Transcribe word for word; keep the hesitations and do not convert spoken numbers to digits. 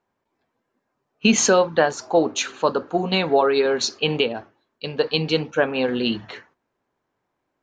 He served as coach for the Pune Warriors India in the Indian Premier League.